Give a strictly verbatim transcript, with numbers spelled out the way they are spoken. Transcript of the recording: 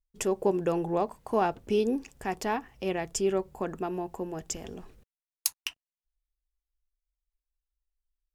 to kuom dongruok koa piny kata e ratiro kod mamoko motelo.